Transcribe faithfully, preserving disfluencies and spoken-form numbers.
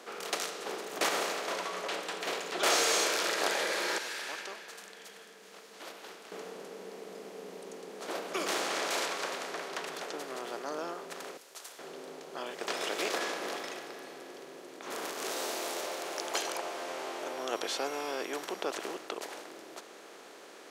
Pesada y un punto de atributo.